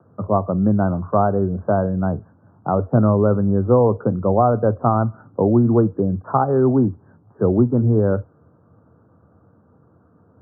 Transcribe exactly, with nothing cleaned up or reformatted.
o'clock or midnight on Fridays and Saturday nights. I was ten or eleven years old, couldn't go out at that time, but we'd wait the entire week till we can hear